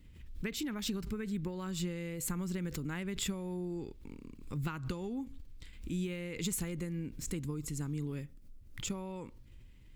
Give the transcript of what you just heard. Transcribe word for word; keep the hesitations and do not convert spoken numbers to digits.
Väčšina vašich odpovedí bola, že samozrejme to najväčšou vadou je, že sa jeden z tej dvojice zamiluje. Čo